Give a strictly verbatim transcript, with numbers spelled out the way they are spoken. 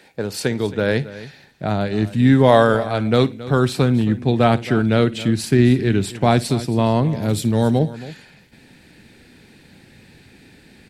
at a single day. Uh, if you are a note person, you pulled out your notes, you see it is twice as long as normal.